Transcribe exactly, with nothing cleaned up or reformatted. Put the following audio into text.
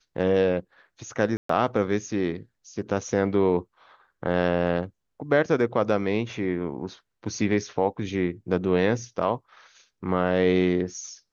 é, fiscalizar para ver se se está sendo é, coberto adequadamente os possíveis focos de, da doença e tal, mas